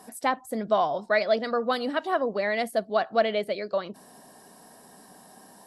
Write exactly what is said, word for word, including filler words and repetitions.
steps involved, right? Like number one, you have to have awareness of what, what it is that you're going through.